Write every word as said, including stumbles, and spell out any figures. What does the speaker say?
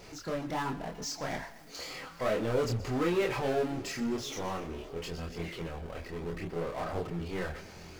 is going down by the square. All right, now let's bring it home to astronomy, which is, I think, you know, I think what people are, are hoping to hear.